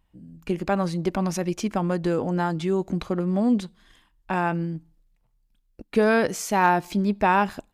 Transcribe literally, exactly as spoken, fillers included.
quelque part dans une dépendance affective, en mode euh, on a un duo contre le monde, euh, que ça finit par